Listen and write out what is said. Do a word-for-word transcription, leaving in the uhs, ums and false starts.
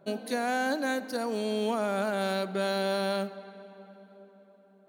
كان توابا.